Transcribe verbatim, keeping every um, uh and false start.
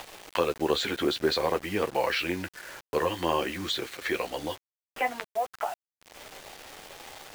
قالت مراسلة اس بي اس عربية أربعة وعشرين راما يوسف في رام الله. كان متوقع